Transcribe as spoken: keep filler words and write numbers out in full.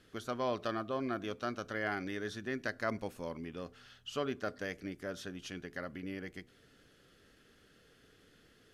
Questa volta una donna di ottantatré anni, residente a Campoformido, solita tecnica, il sedicente carabiniere che